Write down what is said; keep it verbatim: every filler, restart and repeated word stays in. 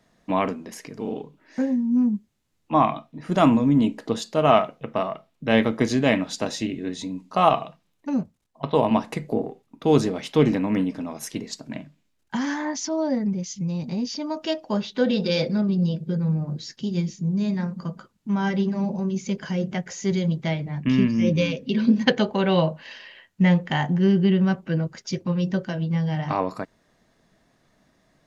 もあるんですけど、うんうん。まあ、普段飲みに行くとしたら、やっぱ大学時代の親しい友人か、うん。あとはまあ結構当時は一人で飲みに行くのが好きでしたね。ああ、そうなんですね。私も結構一人で飲みに行くのも好きですね。なんか、か周りのお店開拓するみたいなうん気概うんうん。でいろんなところを、なんか Google マップの口コミとか見ながら、ああ、わかる。